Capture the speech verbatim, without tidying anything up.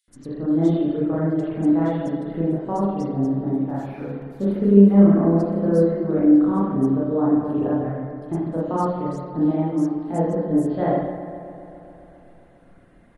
There's a mention regarding the transactions between the fosters and the manufacturer, which could be known only to those who were in confidence of one or the other, and to the fosters, the man, as has been said,